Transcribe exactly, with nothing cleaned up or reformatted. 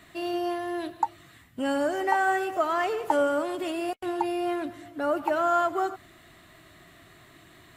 ngự nơi cõi thượng thiên liêng độ cho quốc